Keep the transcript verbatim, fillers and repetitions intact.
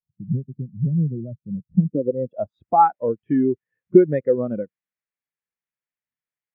significant, generally less than a tenth of an inch, a spot or two, could make a run at a